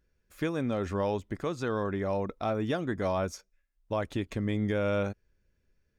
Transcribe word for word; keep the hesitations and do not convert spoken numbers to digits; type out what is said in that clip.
fill in those roles because they're already old are the younger guys like your Kuminga,